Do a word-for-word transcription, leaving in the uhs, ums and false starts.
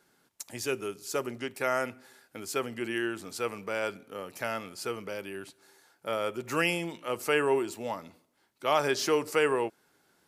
He said the seven good kind and the seven good ears and the seven bad uh, kind and the seven bad ears. Uh, the dream of Pharaoh is one. God has showed Pharaoh